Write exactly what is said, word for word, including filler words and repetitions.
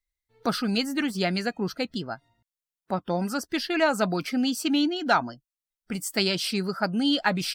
Пошуметь с друзьями за кружкой пива. Потом заспешили озабоченные семейные дамы. Предстоящие выходные обещали